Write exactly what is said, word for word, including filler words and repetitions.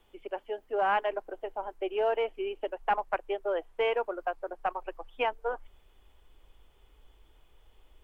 participación ciudadana en los procesos anteriores y dice no estamos partiendo de cero, por lo tanto lo estamos recogiendo.